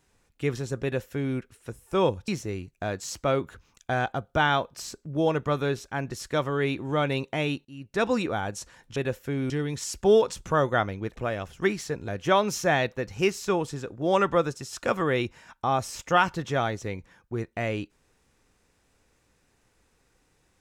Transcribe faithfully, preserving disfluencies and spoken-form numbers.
gives us a bit of food for thought. Easy uh, spoke uh, about Warner Brothers and Discovery running A E W ads, a bit of food during sports programming with playoffs recently. John said that his sources at Warner Brothers Discovery are strategizing with A E W.